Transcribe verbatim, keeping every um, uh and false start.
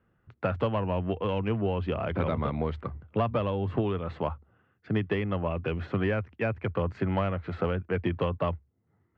Tästä on varmaan vu- on jo vuosia aikaa. Tätä mä en muista. Lapella uusi huulirasva. Se niiden innovaatio, missä oli jät- jätkä tuota siinä mainoksessa veti tuota